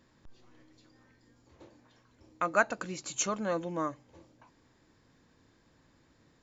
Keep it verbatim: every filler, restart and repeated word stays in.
агата кристи черная луна